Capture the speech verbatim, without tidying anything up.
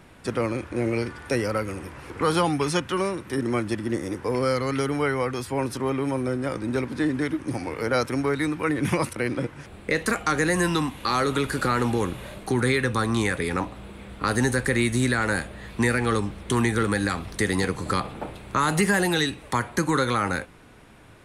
ാണ് ഞങ്ങൾ തയ്യാറാക്കുന്നത്. പ്രാവശ്യം അമ്പത് സെറ്റാണ് തീരുമാനിച്ചിരിക്കുന്നത്. ഇനിയിപ്പോൾ വേറെ വല്ലവരും വഴിപാട് സ്പോൺസർ വല്ലതും വന്നു കഴിഞ്ഞാൽ അതും ചിലപ്പോൾ ചെയ്യേണ്ടി വരും. നമ്മൾ രാത്രിയും പോയാലും ഇന്ന് പണിയുന്നു അത്രയുണ്ട്. എത്ര അകലെ നിന്നും ആളുകൾക്ക് കാണുമ്പോൾ കുടയുടെ ഭംഗി അറിയണം. അതിന് തക്ക രീതിയിലാണ് നിറങ്ങളും തുണികളുമെല്ലാം തിരഞ്ഞെടുക്കുക. ആദ്യകാലങ്ങളിൽ പട്ടുകുടകളാണ്